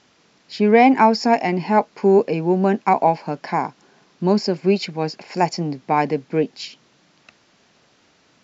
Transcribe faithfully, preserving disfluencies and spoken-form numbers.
she ran outside and helped pull a woman out of her car, most of which was flattened by the bridge